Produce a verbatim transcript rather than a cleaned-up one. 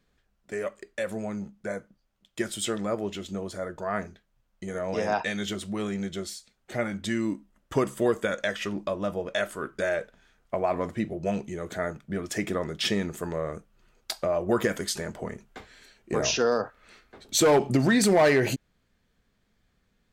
they everyone that gets to a certain level just knows how to grind, you know, yeah. and, and is just willing to just kind of do put forth that extra a level of effort that a lot of other people won't, you know, kind of be able to take it on the chin from a, a work ethic standpoint. For know. Sure. So the reason why you're here